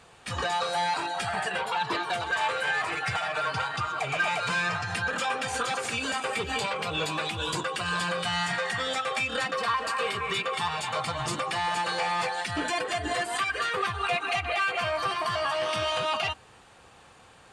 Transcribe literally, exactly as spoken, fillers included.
राजा के देखा